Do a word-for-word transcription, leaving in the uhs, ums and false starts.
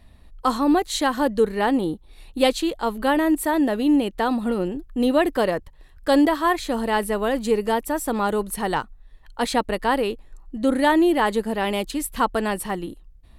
अहमद शाह दुर्रानी याची अफगाणांचा नवीन नेता म्हणून निवड करत कंदहार शहराजवळ जिरगाचा समारोप झाला, अशा प्रकारे दुर्रानी राजघराण्याची स्थापना झाली.